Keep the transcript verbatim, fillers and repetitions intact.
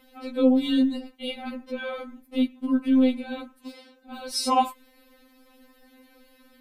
uh, go in, and uh, they were doing a, a soft